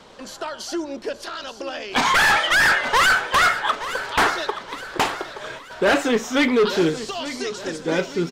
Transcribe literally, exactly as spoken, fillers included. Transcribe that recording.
and start shooting katana blades. That's his signature. That's his